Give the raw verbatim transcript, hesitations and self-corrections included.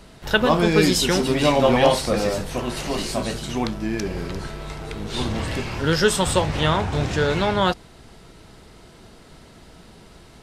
Très bonne non, composition. C'est bien l'ambiance, c'est toujours, toujours sympathique. C'est toujours l'idée. Euh, le jeu s'en sort bien, donc euh, non, non.